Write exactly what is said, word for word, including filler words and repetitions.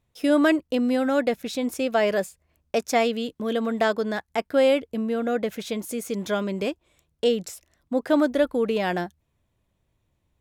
Human immuno deficiency virus (HIV) മൂലമുണ്ടാകുന്ന acquired immuno deficiency സിൻഡ്രോമിന്റെ (AIDS) മുഖമുദ്ര കൂടിയാണ്.